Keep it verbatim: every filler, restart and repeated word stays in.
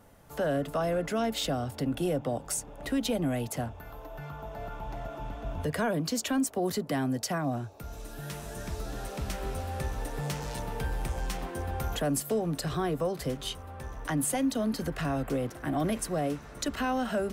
furred via a drive shaft and gearbox to a generator. The current is transported down the tower, transformed to high voltage, and sent onto the power grid and on its way to power home